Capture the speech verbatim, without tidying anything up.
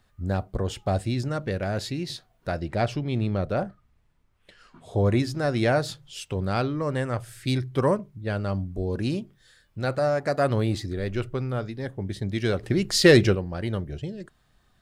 να προσπαθείς να περάσεις τα δικά σου μηνύματα χωρίς να διάς στον άλλον ένα φίλτρο για να μπορεί να τα κατανοήσει. Δηλαδή, ποιος μπορεί να δει την εκπομπή στην Digital τι βι, ξέρει και τον Μαρίνο ποιος είναι.